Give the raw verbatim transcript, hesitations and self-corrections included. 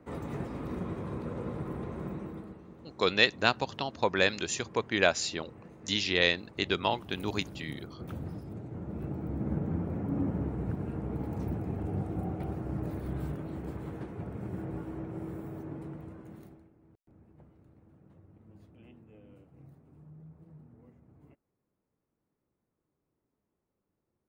On connaît d'importants problèmes de surpopulation, d'hygiène et de manque de nourriture.